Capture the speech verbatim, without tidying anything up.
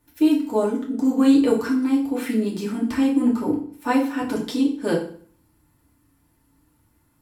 Pick gold गुबै एवखांनाय कफिनि दिहुनथाइ गुनखौ फाइभ हाथरखि हो।